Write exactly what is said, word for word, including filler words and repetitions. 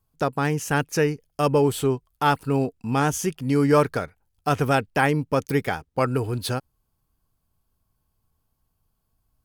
तपाईँ साँच्चै अबउसो आफ्नो मासिक न्यु योर्कर अथवा टाइम पत्रिका पढ्नुहुन्छ?